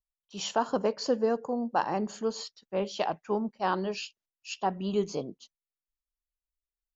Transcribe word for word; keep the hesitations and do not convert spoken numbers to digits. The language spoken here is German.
Die schwache Wechselwirkung beeinflusst, welche Atomkerne stabil sind.